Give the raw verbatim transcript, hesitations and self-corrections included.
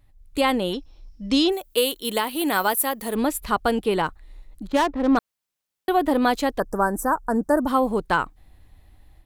त्याने दीन ए इलाही नावाचा धर्म स्थापन केला, ज्या धर्मात सर्व धर्माच्या तत्त्वांचा अंतर्भाव होता.